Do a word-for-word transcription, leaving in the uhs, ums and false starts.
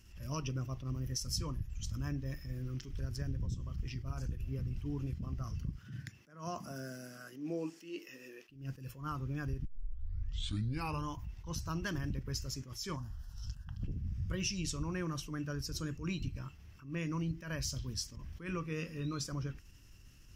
Eh, oggi abbiamo fatto una manifestazione, giustamente eh, non tutte le aziende possono partecipare per via dei turni e quant'altro, però eh, in molti, eh, chi mi ha telefonato, chi mi ha detto, segnalano costantemente questa situazione. Preciso, non è una strumentalizzazione politica, a me non interessa questo, quello che eh, noi stiamo cercando